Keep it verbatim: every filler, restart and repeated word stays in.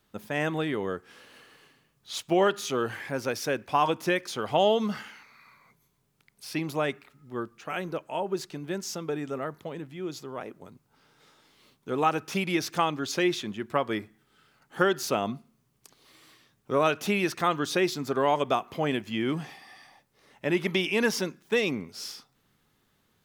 the family or sports or, as I said, politics or home. It seems like we're trying to always convince somebody that our point of view is the right one. There are a lot of tedious conversations. You've probably heard some. There are a lot of tedious conversations that are all about point of view. And it can be innocent things.